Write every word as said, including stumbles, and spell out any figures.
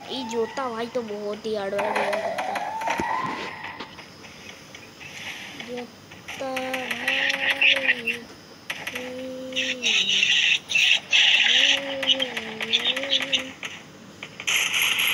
ये जूता भाई तो बहुत ही हार्ड वाला जूता भाई